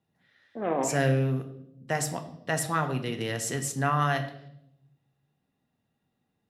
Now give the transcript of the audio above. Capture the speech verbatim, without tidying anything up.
Oh. So that's what that's why we do this. It's not